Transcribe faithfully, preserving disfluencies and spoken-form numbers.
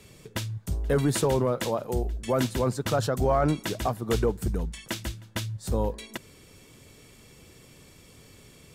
every sound, once once the clash go on, you have to go dub for dub. So